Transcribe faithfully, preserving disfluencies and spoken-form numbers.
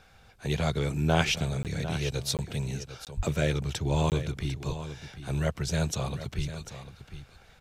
And you talk about national and the idea that something is available to all of the people and represents all of the people.